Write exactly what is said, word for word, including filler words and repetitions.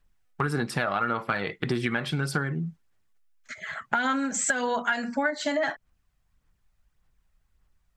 What does it entail? I don't know if I, did you mention this already? Um, so unfortunately,